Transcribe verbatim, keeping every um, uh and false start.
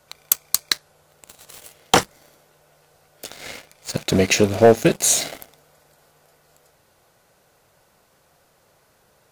Set to make sure the hole fits.